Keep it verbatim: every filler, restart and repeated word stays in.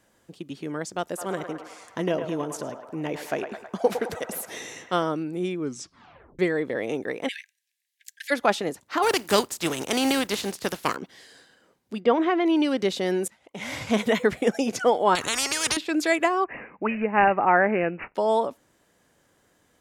I think he'd be humorous about this one. I think, I know he wants to like knife fight over this. Um, he was very, very angry. Anyway, first question is, how are the goats doing? Any new additions to the farm? We don't have any new additions, and I really don't want any new additions right now. We have our hands full.